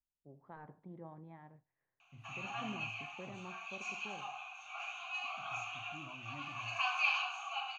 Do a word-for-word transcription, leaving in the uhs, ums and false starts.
pujar, tironear, pero es como si fuera más fuerte que él. Sí, obviamente,